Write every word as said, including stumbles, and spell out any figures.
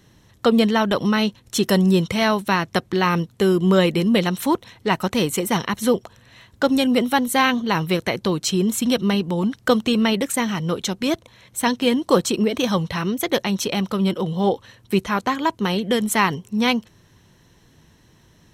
Công nhân lao động may chỉ cần nhìn theo và tập làm từ mười đến mười lăm phút là có thể dễ dàng áp dụng. Công nhân Nguyễn Văn Giang làm việc tại tổ chín xí nghiệp may bốn, công ty may Đức Giang Hà Nội cho biết, sáng kiến của chị Nguyễn Thị Hồng Thắm rất được anh chị em công nhân ủng hộ vì thao tác lắp máy đơn giản, nhanh.